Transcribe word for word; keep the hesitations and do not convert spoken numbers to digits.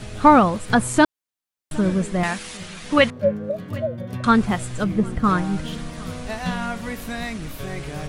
Charles, a wrestler, was there, who had contests of this kind. Everything you think I